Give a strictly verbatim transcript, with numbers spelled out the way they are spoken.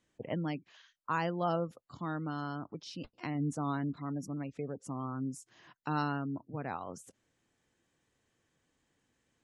And like, I love Karma, which she ends on. Karma is one of my favorite songs. Um, what else?